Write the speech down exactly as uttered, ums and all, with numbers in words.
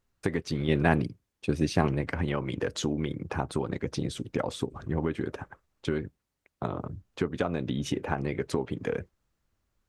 这个经验，那你就是像那个很有名的朱铭，他做那个金属雕塑，你会不会觉得他就呃就比较能理解他那个作品的